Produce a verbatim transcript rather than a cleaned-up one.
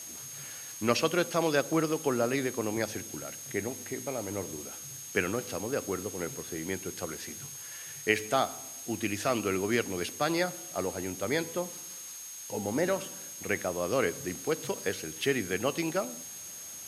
Nosotros estamos de acuerdo con la Ley de Economía Circular, que no quepa la menor duda, pero no estamos de acuerdo con el procedimiento establecido. Está utilizando el Gobierno de España a los ayuntamientos como meros recaudadores de impuestos, es el sheriff de Nottingham,